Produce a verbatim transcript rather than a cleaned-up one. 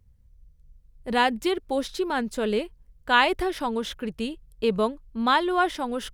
রাজ্যের পশ্চিমাঞ্চলে কায়েথা সংস্কৃতি এবং মালওয়া সংস্কৃতি।